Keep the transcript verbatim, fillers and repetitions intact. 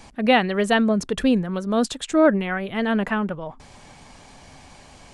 Again, the resemblance between them was most extraordinary and unaccountable.